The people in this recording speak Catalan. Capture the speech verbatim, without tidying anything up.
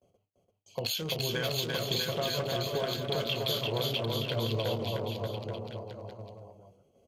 Els seus models participaven en quasi tots els salons europeus de la moda.